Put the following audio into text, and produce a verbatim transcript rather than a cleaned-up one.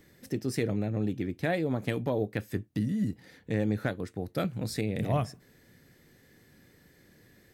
häftigt att se dem när de ligger vid kaj, och man kan ju bara åka förbi eh, med skärgårdsbåten och se... Ja.